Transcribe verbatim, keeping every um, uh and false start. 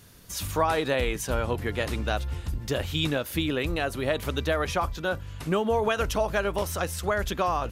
It's Friday, so I hope you're getting that Dahina feeling as we head for the Dara Seachtaine. No more weather talk out of us, I swear to God.